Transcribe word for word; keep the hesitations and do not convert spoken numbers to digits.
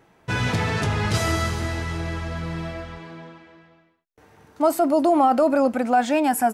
Мособлдума одобрила предложение создать